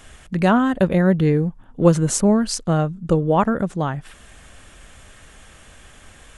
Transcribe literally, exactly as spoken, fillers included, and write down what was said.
The god of Eridu was the source of the water of life.